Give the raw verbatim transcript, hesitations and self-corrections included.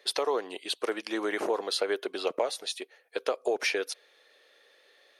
Сторонний и справедливой реформы Совета Безопасности – это общая цель.